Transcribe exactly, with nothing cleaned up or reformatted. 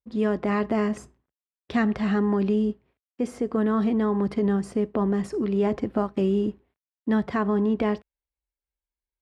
یا درد است، کم تحملی، حس گناه نامتناسب با مسئولیت واقعی، ناتوانی در